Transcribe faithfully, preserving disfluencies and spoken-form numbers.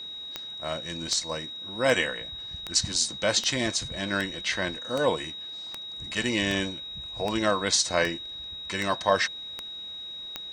uh, in this light red area. This gives us the best chance of entering a trend early, getting in, holding our wrist tight, getting our partial